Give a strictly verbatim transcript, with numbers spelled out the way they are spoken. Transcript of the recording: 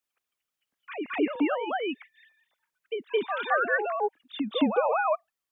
I feel like it's, it's hard to go out.